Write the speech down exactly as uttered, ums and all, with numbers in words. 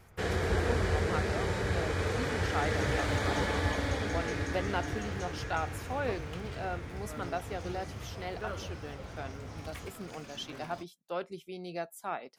Und wenn natürlich noch Starts folgen, ähm, muss man das ja relativ schnell abschütteln können. Und das ist 'n Unterschied. Da habe ich deutlich weniger Zeit.